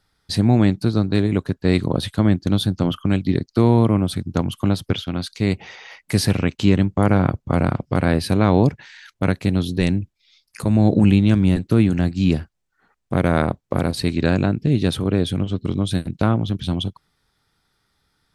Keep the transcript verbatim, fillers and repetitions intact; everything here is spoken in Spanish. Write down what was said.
Ese momento es donde lo que te digo, básicamente nos sentamos con el director o nos sentamos con las personas que, que se requieren para, para, para esa labor, para que nos den como un lineamiento y una guía para, para seguir adelante y ya sobre eso nosotros nos sentamos, empezamos a